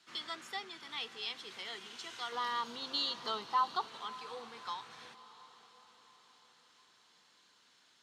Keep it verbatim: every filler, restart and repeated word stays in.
Cái gân xếp như thế này thì em chỉ thấy ở những chiếc là mini đời cao cấp của Onkyo mới có.